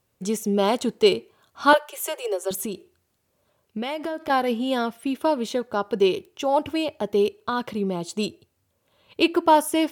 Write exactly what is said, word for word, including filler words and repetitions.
ਜਿਸ ਮੈਚ ਉੱਤੇ ਹਰ ਕਿਸੇ ਦੀ ਨਜ਼ਰ ਸੀ। ਮੈਂ ਗੱਲ ਕਰ ਰਹੀ ਹਾਂ ਫੀਫਾ ਵਿਸ਼ਵ ਕੱਪ ਦੇ ਚੌਂਹਠਵੇਂ ਅਤੇ ਆਖਰੀ ਮੈਚ ਦੀ। ਇੱਕ ਪਾਸੇ